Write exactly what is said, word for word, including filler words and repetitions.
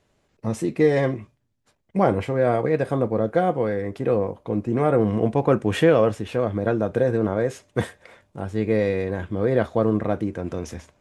Así que, bueno, yo voy a, voy a ir dejando por acá porque quiero continuar un, un poco el pusheo, a ver si llego a Esmeralda tres de una vez. Así que nada, me voy a ir a jugar un ratito entonces.